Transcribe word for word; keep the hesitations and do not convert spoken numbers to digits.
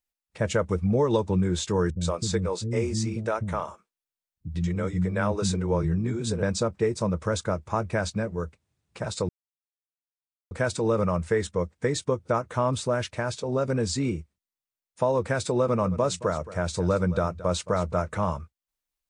Catch up with more local news stories on signals A Z dot com. Did you know you can now listen to all your news and events updates on the Prescott Podcast Network? Cast Cast eleven on Facebook, facebook.com slash cast 11 az. Follow Cast eleven on Buzzsprout, cast eleven dot buzzsprout dot com.